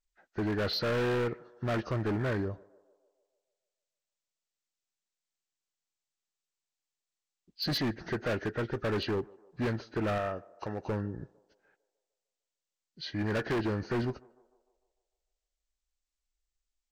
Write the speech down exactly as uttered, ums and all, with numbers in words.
¿Te llegaste a ver Malcolm del medio? Sí, sí, ¿qué tal? ¿Qué tal te pareció viéndotela como con... Sí, mira que yo en Facebook